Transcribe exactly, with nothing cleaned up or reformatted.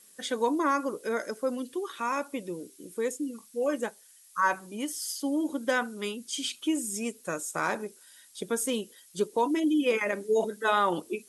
Chegou magro, eu eu foi muito rápido, foi, assim, uma coisa absurdamente esquisita, sabe. Tipo assim, de como ele era gordão e